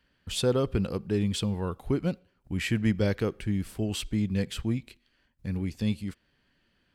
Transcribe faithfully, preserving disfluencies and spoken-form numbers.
set up and updating some of our equipment. We should be back up to full speed next week, and we thank you.